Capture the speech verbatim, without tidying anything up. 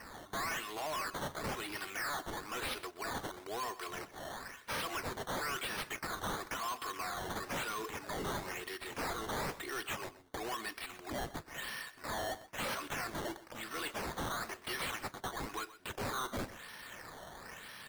by and large, especially in America or most of the Western world really, so much of the church has become so compromised and so enunciated and so spiritually dormant and weak that sometimes you really can't find a difference between what the church